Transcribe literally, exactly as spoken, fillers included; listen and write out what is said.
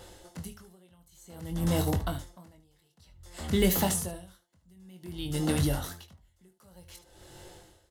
Découvrez l'anticerne numéro un en Amérique. L'effaceur de Maybelline New York.